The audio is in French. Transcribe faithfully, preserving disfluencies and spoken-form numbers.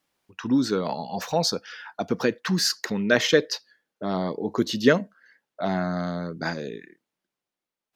ou Toulouse en, en France, à peu près tout ce qu'on achète euh, au quotidien, euh, bah,